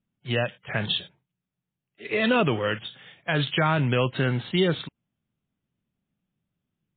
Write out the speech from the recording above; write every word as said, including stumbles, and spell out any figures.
yet tension. In other words, as John Milton, C S